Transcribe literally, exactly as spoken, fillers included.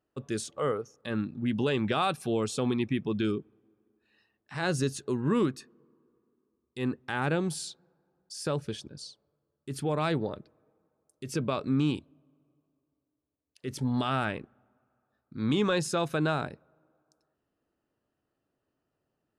this earth, and we blame God for, so many people do, has its root in Adam's selfishness. It's what I want. It's about me. It's mine. Me, myself, and I.